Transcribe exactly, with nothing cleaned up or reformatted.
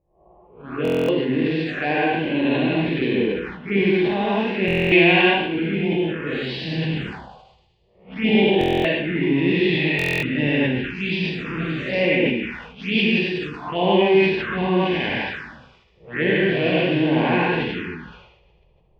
Always contact. There's a